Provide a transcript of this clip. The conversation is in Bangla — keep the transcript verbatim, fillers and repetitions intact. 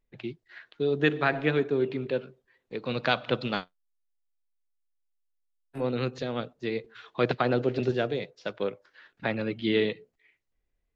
কি। তো ওদের ভাগ্যে হয়তো ওই টিমটার কোনো কাপ টাপ না, মনে হচ্ছে আমার যে হয়তো ফাইনাল পর্যন্ত যাবে, তারপর ফাইনালে গিয়ে